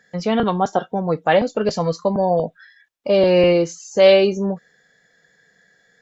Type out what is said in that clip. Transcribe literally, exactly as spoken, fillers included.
mencionas, vamos a estar como muy parejos porque somos como eh, seis mujeres